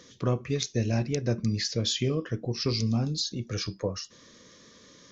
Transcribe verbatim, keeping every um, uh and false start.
pròpies de l'Àrea d'Administració, Recursos Humans i Pressupost.